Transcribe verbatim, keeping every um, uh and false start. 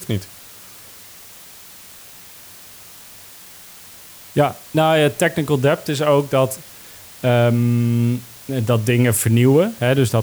Of niet? Ja, nou ja, technical debt is ook dat, um, dat dingen vernieuwen. Hè? Dus dat